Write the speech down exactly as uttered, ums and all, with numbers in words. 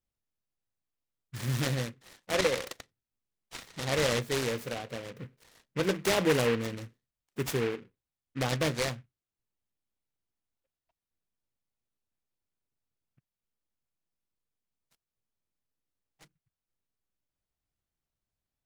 अरे अरे ऐसे ही हंस रहा था मैं तो। मतलब क्या बोला उन्होंने, कुछ डांटा क्या?